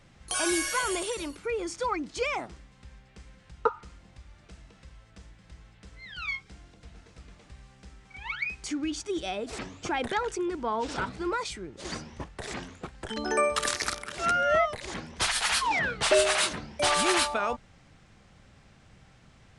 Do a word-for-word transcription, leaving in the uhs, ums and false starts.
And he found the hidden prehistoric gem! To reach the egg, try bouncing the balls off the mushrooms. You found...